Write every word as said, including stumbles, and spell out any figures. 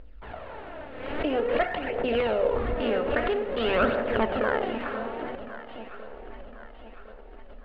Ew, ew, ew, freaking ew. That's nice.